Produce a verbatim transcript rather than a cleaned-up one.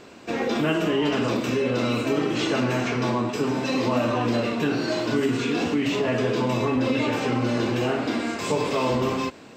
Mən yenə də bu işləmə həkim olan bütün mübarizələr, bütün bu işlərdə olan hörmətlə təşəkkür edirəm. Çox sağ olun.